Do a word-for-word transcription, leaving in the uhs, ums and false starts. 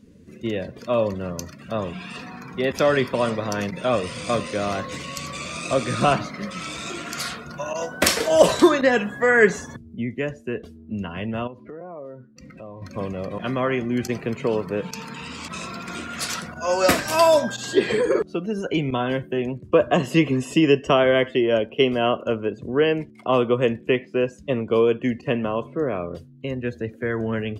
Yeah. Oh no. Oh. Yeah, it's already falling behind. Oh. Oh god. Oh god. Oh. Oh, it had first. You guessed it. Nine miles per hour. Oh. Oh no. I'm already losing control of it. Oh well. Oh shoot! So this is a minor thing, but as you can see, the tire actually uh, came out of its rim. I'll go ahead and fix this and go do ten miles per hour. And just a fair warning,